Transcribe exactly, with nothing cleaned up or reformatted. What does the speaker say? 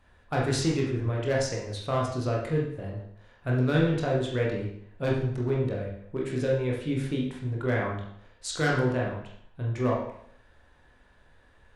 I proceeded with my dressing as fast as I could then, and the moment I was ready, opened the window, which was only a few feet from the ground, scrambled out, and dropped.